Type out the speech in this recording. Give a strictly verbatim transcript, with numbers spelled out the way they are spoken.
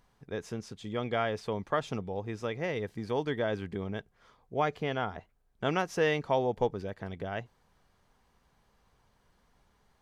that since such a young guy is so impressionable, he's like, hey, if these older guys are doing it, why can't I? Now, I'm not saying Caldwell Pope is that kind of guy.